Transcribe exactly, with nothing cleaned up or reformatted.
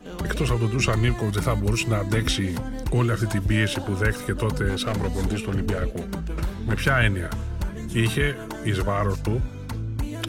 Εκτός από τον Ντούσαν Ίβκοβιτς δεν θα μπορούσε να αντέξει όλη αυτή την πίεση που δέχτηκε τότε σαν προπονητής του Ολυμπιακού. Με ποια έννοια? Είχε εις βάρος του